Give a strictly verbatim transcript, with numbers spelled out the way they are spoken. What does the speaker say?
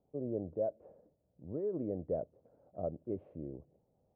really in-depth, really in-depth um, issue.